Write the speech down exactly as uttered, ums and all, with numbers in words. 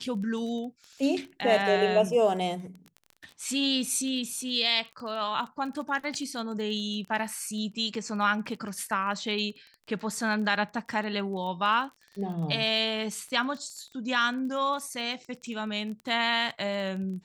Occhio Blu. Sì, certo, eh, l'invasione. Sì, sì, sì, ecco, a quanto pare ci sono dei parassiti che sono anche crostacei che possono andare a attaccare le uova no. e stiamo studiando se effettivamente ehm,